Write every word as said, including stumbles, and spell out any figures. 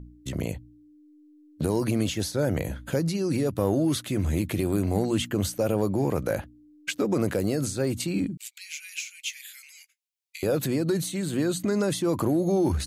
людьми. Долгими часами ходил я по узким и кривым улочкам старого города, чтобы, наконец, зайти в ближайшую чайхану и отведать известный на всю округу